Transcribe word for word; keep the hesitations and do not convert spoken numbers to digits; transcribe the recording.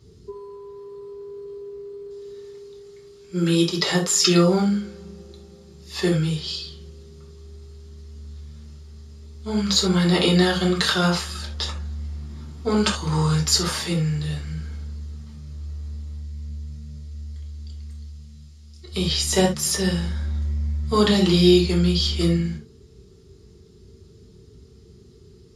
Meditation für mich, um zu meiner inneren Kraft und Ruhe zu finden. Ich setze oder lege mich hin